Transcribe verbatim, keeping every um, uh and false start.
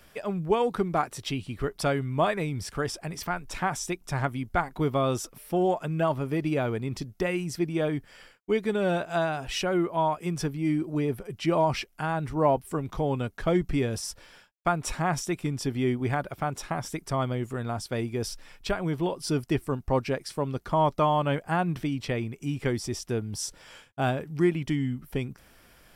And welcome back to Cheeky Crypto. My name's Chris and it's fantastic to have you back with us for another video. And in today's video, we're going to uh, show our interview with Josh and Rob from Cornucopias. Fantastic interview. We had a fantastic time over in Las Vegas, chatting with lots of different projects from the Cardano and VeChain ecosystems. Uh, really do think